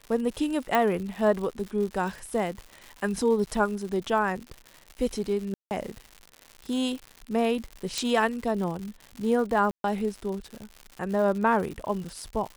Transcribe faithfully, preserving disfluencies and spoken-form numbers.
When the king of Erin heard what the Gruagach said, and saw the tongues of the giant fitted in the head, he made the Shí an Gannon kneel down by his daughter, and they were married on the spot.